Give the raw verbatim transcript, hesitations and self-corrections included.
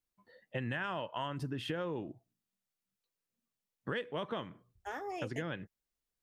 And now on to the show. Britt, welcome. Hi. How's it going?